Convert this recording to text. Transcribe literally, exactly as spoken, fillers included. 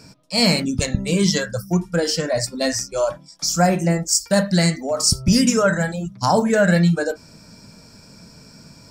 And you can measure the foot pressure as well as your stride length, step length, what speed you are running, how you are running, whether